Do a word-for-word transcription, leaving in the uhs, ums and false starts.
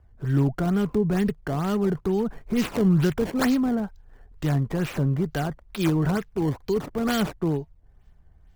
लोकांना तो बँड का आवडतो हे समजतच नाही मला. त्यांच्या संगीतात केवढा तोचतोचपणा असतो.